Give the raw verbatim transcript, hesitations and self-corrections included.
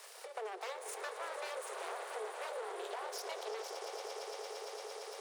このダンスパフォーマンスでこのファンを魅了してきました。